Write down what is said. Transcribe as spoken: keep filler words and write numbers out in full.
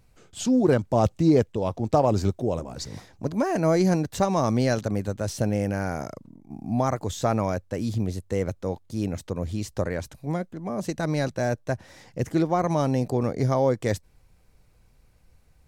suurempaa tietoa kuin tavallisilla kuolevaisilla. Mutta mä en ole ihan nyt samaa mieltä, mitä tässä niin Markus sanoi, että ihmiset eivät ole kiinnostunut historiasta. Mä, mä oon sitä mieltä, että, että kyllä varmaan niin kuin ihan oikeasti